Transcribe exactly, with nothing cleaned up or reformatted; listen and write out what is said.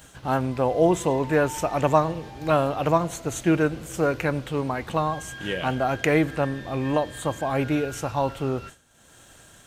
And uh, also there's advanced, uh, advanced students uh, came to my class, yeah. and I gave them uh, lots of ideas how to